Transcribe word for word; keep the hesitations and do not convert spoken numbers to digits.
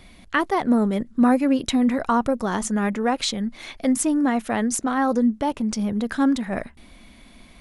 At that moment, Marguerite turned her opera glass in our direction, and seeing my friend, smiled and beckoned to him to come to her.